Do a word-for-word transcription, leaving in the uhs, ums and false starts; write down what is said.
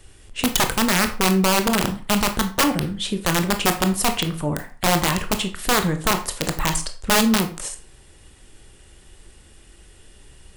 She took them out one by one, and at the bottom she found what she had been searching for, and that which had filled her thoughts for the past three months.